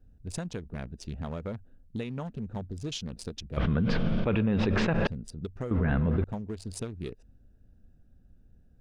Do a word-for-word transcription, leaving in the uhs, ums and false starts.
The centre of gravity, however, lay not in composition of such a government, but in its acceptance of the programme of the Congress of Soviets.